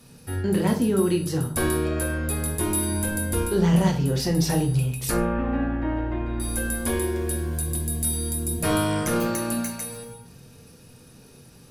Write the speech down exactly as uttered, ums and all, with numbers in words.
Ràdio Horitzó. La ràdio sense límits.